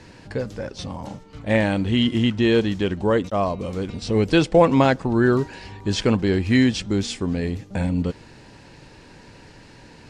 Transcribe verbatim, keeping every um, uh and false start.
cut that song. And he, he did, he did a great job of it. And so at this point in my career, it's going to be a huge boost for me. And